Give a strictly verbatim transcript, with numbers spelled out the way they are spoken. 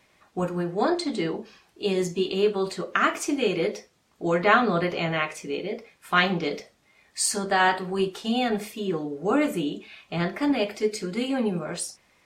What we want to do is be able to activate it or download it and activate it, find it, so that we can feel worthy and connected to the universe